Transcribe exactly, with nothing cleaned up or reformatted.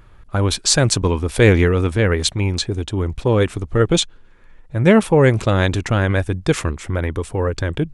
I was sensible of the failure of the various means hitherto employed for the purpose, and therefore inclined to try a method different from any before attempted.